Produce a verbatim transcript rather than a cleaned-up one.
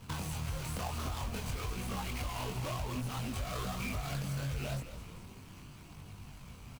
Like all bones under a merciless